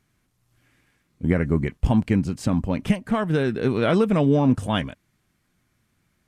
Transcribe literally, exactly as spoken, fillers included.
We got to go get pumpkins at some point. Can't carve the... I live in a warm climate.